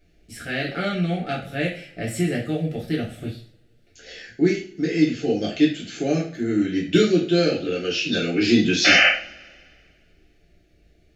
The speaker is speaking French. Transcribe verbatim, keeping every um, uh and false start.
Israël un an après ces accords ont porté leurs fruits. Oui, mais il faut remarquer toutefois que les deux moteurs de la machine à l'origine de ces